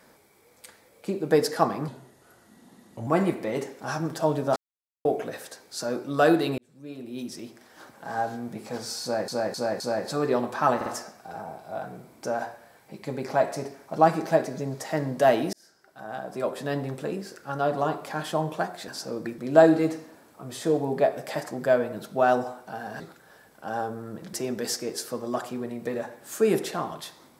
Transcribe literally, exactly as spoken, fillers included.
Keep the bids coming. And when you've bid, I haven't told you that forklift. So loading is really easy um, because uh, it's, uh, it's, uh, it's already on a pallet uh, and uh, it can be collected. I'd like it collected within ten days, uh, the auction ending please, and I'd like cash on collection. So it'll be, be loaded. I'm sure we'll get the kettle going as well. Uh, um, tea and biscuits for the lucky winning bidder, free of charge.